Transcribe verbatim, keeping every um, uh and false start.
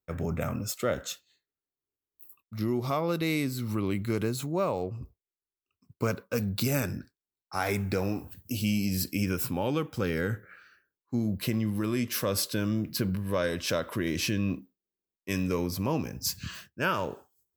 down the stretch. Jrue Holiday is really good as well. But again, I don't, he's, he's a smaller player who can you really trust him to provide shot creation in those moments? Now,